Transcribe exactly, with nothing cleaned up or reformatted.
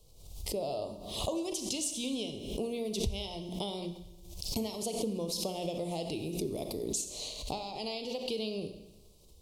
go. Oh, we went to Disc Union when we were in Japan. Um, and that was like the most fun I've ever had digging through records. Uh, and I ended up getting